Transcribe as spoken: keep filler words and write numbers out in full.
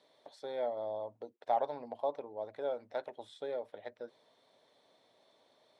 شخصية بت- بتعرضهم لمخاطر وبعد كده انتهاك الخصوصية في الحتة دي.